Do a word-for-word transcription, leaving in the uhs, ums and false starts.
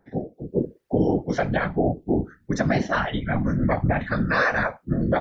กูกูสัญญากูกูกูจะไม่สายอีกแล้วมึงแบบนัดข้างหน้านะครับมึงแบบ